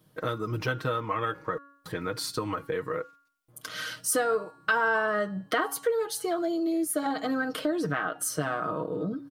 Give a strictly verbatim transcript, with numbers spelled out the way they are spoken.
Uh, the magenta Monarch Prep skin, that's still my favorite. So uh, that's pretty much the only news that anyone cares about. So